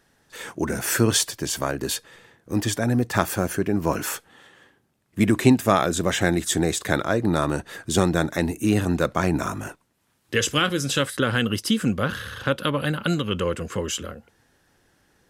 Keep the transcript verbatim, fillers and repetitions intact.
oder Fürst des Waldes und ist eine Metapher für den Wolf. Widukind war also wahrscheinlich zunächst kein Eigenname, sondern ein ehrender Beiname. Der Sprachwissenschaftler Heinrich Tiefenbach hat aber eine andere Deutung vorgeschlagen.